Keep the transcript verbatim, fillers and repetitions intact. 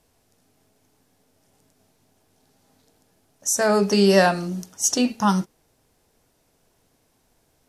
So the um, steampunk